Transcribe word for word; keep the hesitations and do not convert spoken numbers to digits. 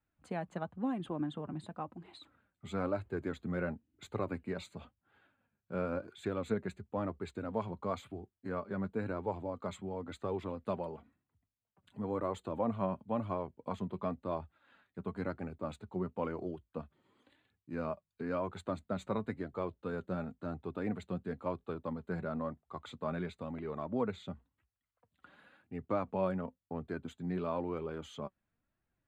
sijaitsevat vain Suomen suurimmissa kaupungeissa? No sehän lähtee tietysti meidän strategiasta. Siellä on selkeästi painopisteenä vahva kasvu ja, ja me tehdään vahvaa kasvua oikeastaan usealla tavalla. Me voidaan ostaa vanhaa, vanhaa asuntokantaa ja toki rakennetaan sitten kovin paljon uutta. Ja, ja oikeastaan tämän strategian kautta ja tämän, tämän tuota investointien kautta, jota me tehdään noin kaksisataa neljäsataa miljoonaa vuodessa, niin pääpaino on tietysti niillä alueilla, jossa